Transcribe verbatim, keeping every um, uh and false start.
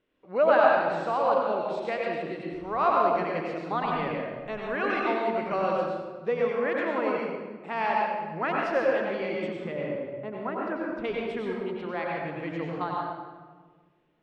Will Atkins' Solid Oak Sketches is probably going to get some money here, and really only because they originally had went to N B A two K and went to Take-Two Interactive and Visual Hunt.